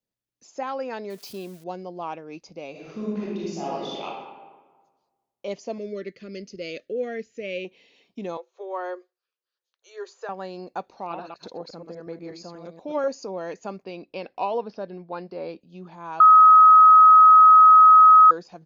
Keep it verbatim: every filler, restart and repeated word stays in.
Sally on your team won the lottery today. Who could do Sally's job? If someone were to come in today, or say, you know, for you're selling a product or something, or maybe you're selling a course or something, and all of a sudden one day you have have